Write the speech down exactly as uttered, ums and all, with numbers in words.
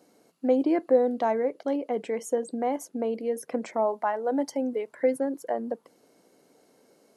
Media burn directly addresses mass media's control by limiting their presence in the public sphere.